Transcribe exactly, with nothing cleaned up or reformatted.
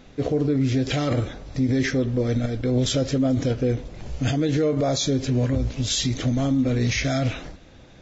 یه خورده ویژه‌تر دیده شد با عنایت به وسعت منطقه. همه جا بحث اعتبارات سی تومن برای شهر